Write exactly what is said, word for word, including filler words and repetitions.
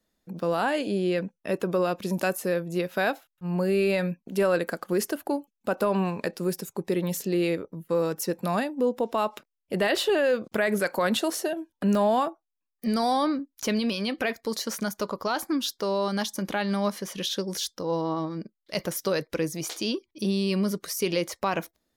была, и это была презентация в ди эф эф. Мы делали как выставку, потом эту выставку перенесли в Цветной, был поп-ап. И дальше проект закончился, но... Но, тем не менее, проект получился настолько классным, что наш центральный офис решил, что это стоит произвести, и мы запустили эти пары